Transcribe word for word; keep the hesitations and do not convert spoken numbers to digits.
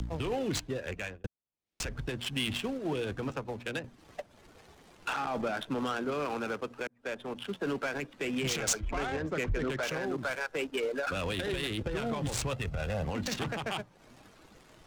Donc, ça coûtait-tu des sous? Comment ça fonctionnait? Ah, ben à ce moment-là, on n'avait pas de préoccupation de sous, c'était nos parents qui payaient. J'imagine que, que nos, parents, nos parents payaient. Là. Ben oui, ils payent, ils payent encore pour toi, tes parents, on le sait.